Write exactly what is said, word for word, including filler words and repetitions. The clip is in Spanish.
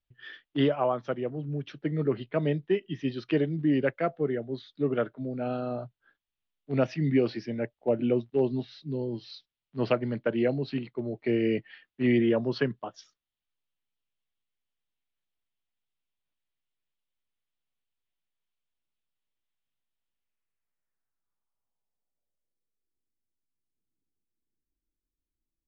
y avanzaríamos mucho tecnológicamente y si ellos quieren vivir acá podríamos lograr como una, una simbiosis en la cual los dos nos, nos, nos alimentaríamos y como que viviríamos en paz.